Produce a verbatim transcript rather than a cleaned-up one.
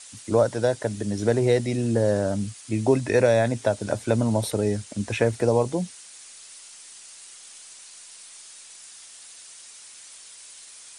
في الوقت ده كانت بالنسبة لي هي دي ال- الجولد ايرا يعني بتاعت الافلام المصرية. انت شايف كده برضو؟